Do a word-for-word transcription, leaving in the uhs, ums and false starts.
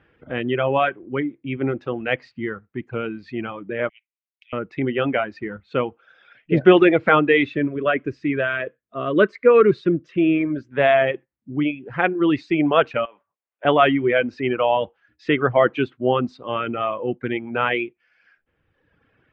And you know what? Wait even until next year because, you know, they have a team of young guys here. So he's yeah. building a foundation. We like to see that. Uh, let's go to some teams that we hadn't really seen much of. L I U, we hadn't seen it all. Sacred Heart just once on uh, opening night.